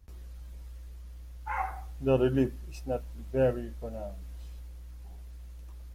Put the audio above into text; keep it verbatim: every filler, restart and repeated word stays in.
The relief is not very pronounced.